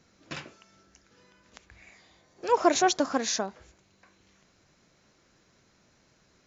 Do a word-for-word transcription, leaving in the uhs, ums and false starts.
Ну, хорошо, что хорошо.